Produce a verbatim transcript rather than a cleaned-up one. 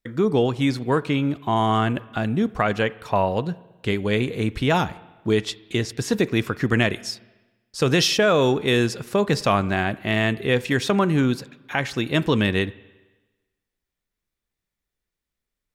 At Google, he's working on a new project called Gateway A P I, which is specifically for Kubernetes. So this show is focused on that. And if you're someone who's actually implemented